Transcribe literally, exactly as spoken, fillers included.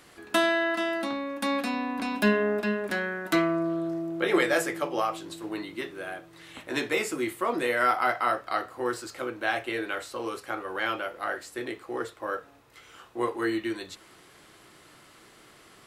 But anyway, that's a couple options for when you get to that. And then basically from there, our, our, our chorus is coming back in and our solo is kind of around our, our extended chorus part where, where you're doing the